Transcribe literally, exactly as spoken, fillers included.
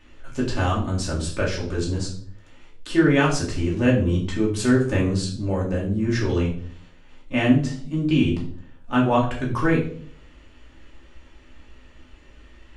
of the town on some special business, curiosity led me to observe things more than usually, and, indeed, I walked a great